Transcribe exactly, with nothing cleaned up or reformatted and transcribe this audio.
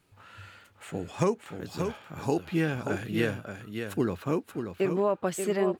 Full hope. Full hope. Hope, yeah, uh, yeah, uh, yeah. Full of hope, full of hope. Ir buvo pasirinkta